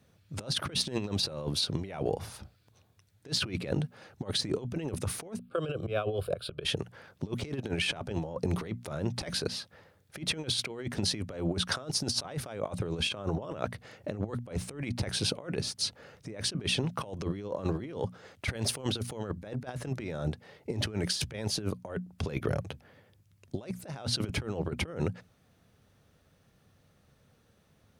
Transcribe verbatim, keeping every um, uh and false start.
thus christening themselves Meow-Wolf. This weekend marks the opening of the fourth permanent Meow-Wolf exhibition, located in a shopping mall in Grapevine, Texas, featuring a story conceived by Wisconsin sci-fi author LaShawn Wannock and work by thirty Texas artists. The exhibition, called The Real Unreal, transforms a former Bed Bath and Beyond into an expansive art playground. Like the House of Eternal Return,